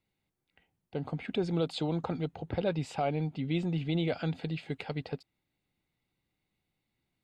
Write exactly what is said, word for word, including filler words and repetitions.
Dank Computersimulationen konnten wir Propeller designen, die wesentlich weniger anfällig für Kavitation sind.